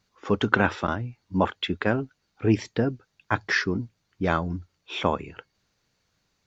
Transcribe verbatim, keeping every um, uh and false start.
Ffotograffau, mortiwgl, rhithdub, acsiwn, iawn, lloer.